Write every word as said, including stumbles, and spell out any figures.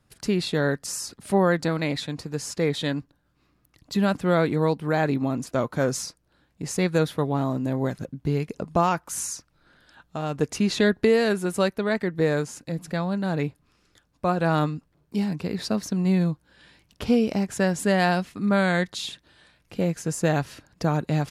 t-shirts for a donation to the station. Do not throw out your old ratty ones, though, because you save those for a while and they're worth big bucks. Uh, the t-shirt biz is like the record biz. It's going nutty. But, um, yeah, get yourself some new K X S F merch. K X S F dot F